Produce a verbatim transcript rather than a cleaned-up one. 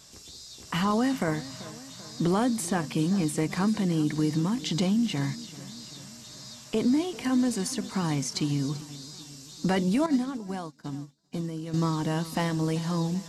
However, blood-sucking is accompanied with much danger. It may come as a surprise to you, but you're not welcome in the Yamada family home.